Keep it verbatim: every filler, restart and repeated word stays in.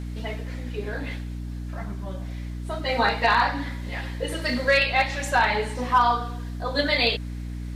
type of computer, probably something like that. Yeah. This is a great exercise to help eliminate